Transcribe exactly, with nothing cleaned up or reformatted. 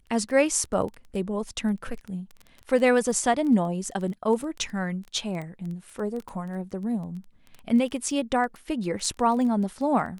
As Grace spoke, they both turned quickly, for there was a sudden noise of an overturned chair in the further corner of the room, and they could see a dark figure sprawling on the floor.